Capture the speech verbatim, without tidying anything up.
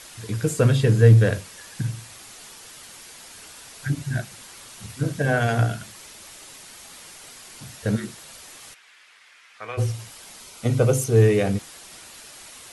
القصة ماشية ازاي بقى؟ انت انت تمام. خلاص. انت بس يعني